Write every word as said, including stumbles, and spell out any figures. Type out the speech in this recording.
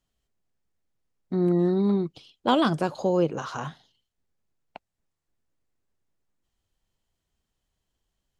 อืมแล้วหลังจากโควิดล่ะคะ